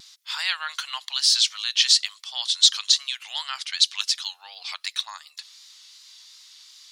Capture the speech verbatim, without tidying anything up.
Hierakonpolis' religious importance continued long after its political role had declined.